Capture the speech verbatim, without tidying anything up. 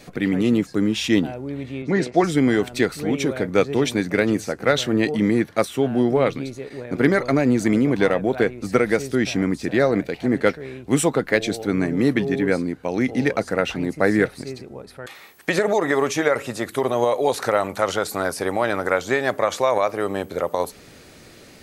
применении в помещении. Мы используем ее в тех случаях, когда точность границ окрашивания имеет особую важность. Например, она незаменима для работы с дорогостоящими материалами, такими как высококачественная мебель, деревянные полы или окрашенные поверхности. В Петербурге вручили архитектурного «Оскара». Торжественная церемония награждения прошла в атриуме Петропавловска.